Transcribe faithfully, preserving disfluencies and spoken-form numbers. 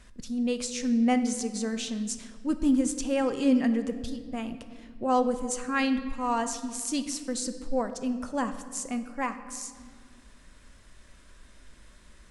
But he makes tremendous exertions, whipping his tail in under the peat bank, while with his hind paws he seeks for support in clefts and cracks.